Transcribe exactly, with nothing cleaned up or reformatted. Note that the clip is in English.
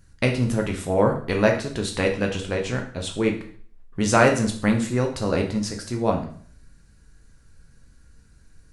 eighteen thirty-four, elected to state legislature as Whig. Resides in Springfield till eighteen sixty-one.